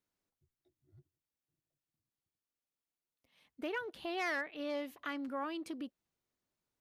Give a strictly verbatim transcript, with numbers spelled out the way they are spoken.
They don't care if I'm growing to be